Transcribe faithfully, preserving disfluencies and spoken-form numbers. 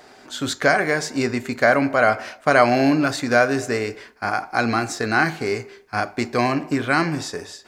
sus cargas y edificaron para Faraón las ciudades de uh, almacenaje, uh, Pitón y Rameses.